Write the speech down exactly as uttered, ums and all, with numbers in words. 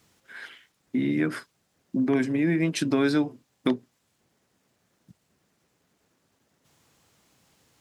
E em dois mil e vinte e dois eu, eu